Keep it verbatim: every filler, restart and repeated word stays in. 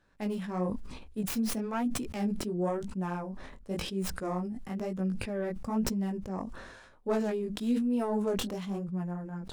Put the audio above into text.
Anyhow, it seems a mighty empty world now that he is gone, and I don't care a continental whether you give me over to the hangman or not.